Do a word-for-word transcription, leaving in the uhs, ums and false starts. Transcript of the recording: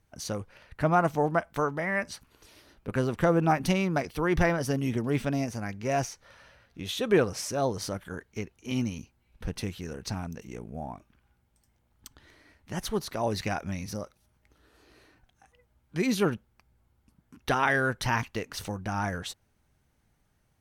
So come out of for, forbearance because of COVID nineteen, make three payments, then you can refinance, and I guess you should be able to sell the sucker at any particular time that you want. That's what's always got me. So these are dire tactics for dyers.